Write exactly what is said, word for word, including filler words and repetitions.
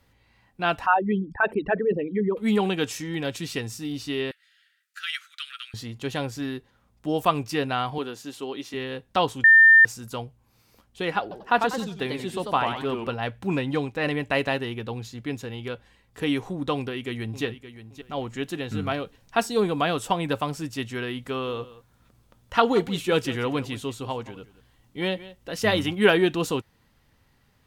那它运它可以它就变成运用运用那个区域呢，去显示一些可以互动的东西，就像是播放键啊，或者是说一些倒数时钟。所以它它就是等于是说把一个本来不能用在那边呆呆的一个东西，变成了一个可以互动的一个元件。那我觉得这点是蛮有，它是用一个蛮有创意的方式解决了一个它未必需要解决的问题。说实话，我觉得，因为现在已经越来越多手